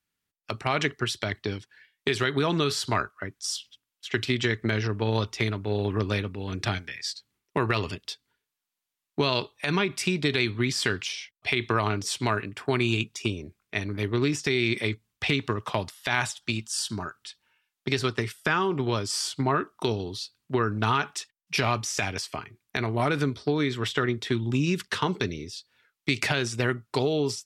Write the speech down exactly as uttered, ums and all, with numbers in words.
a project perspective is, right, we all know SMART, right? S- strategic, measurable, attainable, relatable, and time-based, or relevant. Well, M I T did a research paper on SMART in twenty eighteen, and they released a, a paper called Fast Beats SMART, because what they found was SMART goals were not job satisfying. And a lot of employees were starting to leave companies because their goals